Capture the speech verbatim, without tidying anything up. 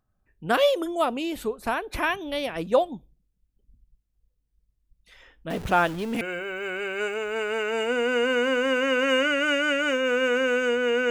ไหนมึงว่ามีสุสานช้างไงไอ้ยงนายพรานยิ้ม